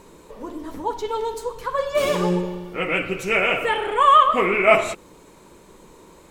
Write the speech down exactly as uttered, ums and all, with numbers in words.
Ora la voce non un suo cavaliero. E ben che c'è? Verrà. Lass.